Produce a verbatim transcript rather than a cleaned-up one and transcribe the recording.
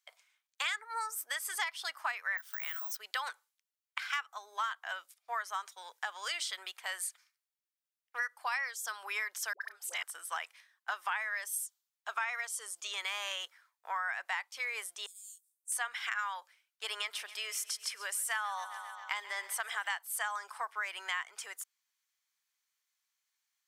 Animals, this is actually quite rare for animals. We don't have a lot of horizontal evolution because it requires some weird circumstances, like a virus, a virus's D N A or a bacteria's D N A somehow getting introduced to a cell, and then somehow that cell incorporating that into its